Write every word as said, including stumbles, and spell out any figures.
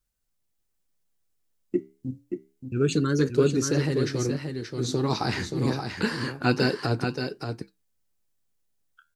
يا باشا انا عايزك يا باشا تودي انا عايزك ساحل يا تودي شرم. ساحل يا شرم. بصراحة يعني بصراحة يعني هت هت هت هت